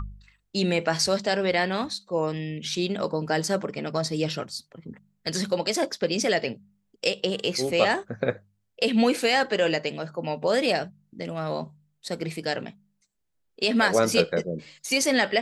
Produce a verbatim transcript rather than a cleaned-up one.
y me pasó a estar veranos con jean o con calza porque no conseguía shorts, por ejemplo. Entonces como que esa experiencia la tengo. E- e- Es, Upa. fea, es muy fea, pero la tengo. Es como, podría de nuevo sacrificarme. Y es Te más, aguanta, si, te aguanta. si es en la playa